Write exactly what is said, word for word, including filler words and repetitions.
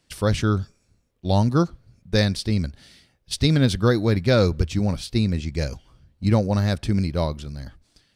fresher longer than steaming. Steaming is a great way to go, but you want to steam as you go. You don't want to have too many dogs in there.